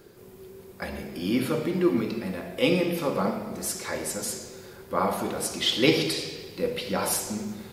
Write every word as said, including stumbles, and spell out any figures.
Eine Eheverbindung mit einer engen Verwandten des Kaisers war für das Geschlecht der Piasten